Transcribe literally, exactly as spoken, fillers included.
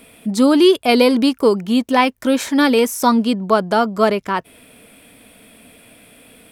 जोली एलएलबीको गीतलाई कृष्णले सङ्गीतबद्ध गरेका